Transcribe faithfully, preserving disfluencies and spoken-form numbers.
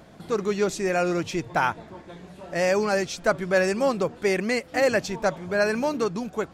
Molto orgogliosi della loro città, è una delle città più belle del mondo, per me è la città più bella del mondo, dunque